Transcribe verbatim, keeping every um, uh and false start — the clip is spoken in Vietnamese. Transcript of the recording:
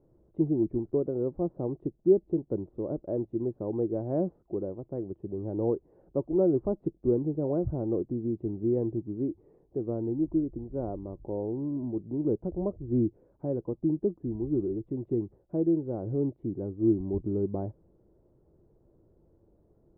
Chương trình của chúng tôi đang được phát sóng trực tiếp trên tần số ép em chín mươi sáu mê ga héc của Đài Phát thanh và Truyền hình Hà Nội và cũng đang được phát trực tuyến trên trang web hà nội t v chấm v n thưa quý vị. Và nếu như quý vị thính giả mà có một những lời thắc mắc gì hay là có tin tức gì muốn gửi về cho chương trình, hay đơn giản hơn chỉ là gửi một lời bài